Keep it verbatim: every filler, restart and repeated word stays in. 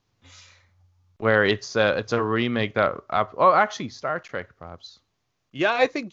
where it's a, it's a remake that... Oh, actually, Star Trek, perhaps. Yeah, I think